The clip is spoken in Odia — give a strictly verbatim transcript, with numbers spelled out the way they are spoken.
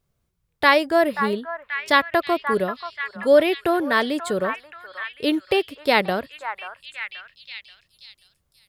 tiger heel, Chatakpur, ଗୋରେଟୋ ନାଲିଚୋର, intake cadre